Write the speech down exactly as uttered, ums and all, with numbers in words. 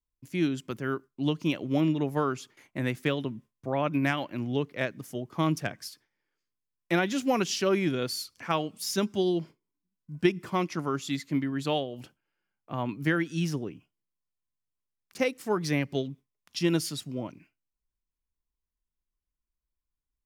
confused, but they're looking at one little verse and they fail to broaden out and look at the full context. And I just want to show you this, how simple, big controversies can be resolved um, very easily. Take, for example, Genesis one.